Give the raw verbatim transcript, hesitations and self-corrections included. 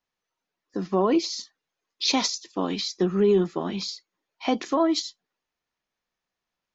The voice? Chest voice, the real voice. Head voice?